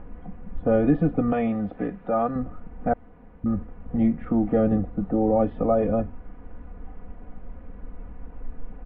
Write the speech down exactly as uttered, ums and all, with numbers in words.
So this is the mains bit done. Neutral going into the door isolator.